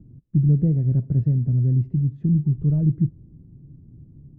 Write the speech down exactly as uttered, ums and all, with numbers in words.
biblioteca che rappresenta una delle istituzioni culturali più